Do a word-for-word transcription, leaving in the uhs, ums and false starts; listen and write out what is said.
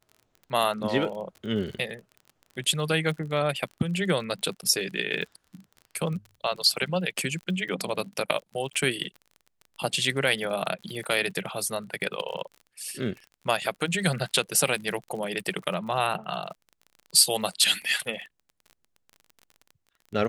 まああの、うんえー、うちの大学がひゃっぷん授業になっちゃったせいで、今日あのそれまできゅうじゅっぷん授業とかだったらもうちょいはちじぐらいには家帰れてるはずなんだけど、うん、まあひゃっぷん授業になっちゃってさらにろっコマ入れてるから、まあそうなっちゃうんだよね。なる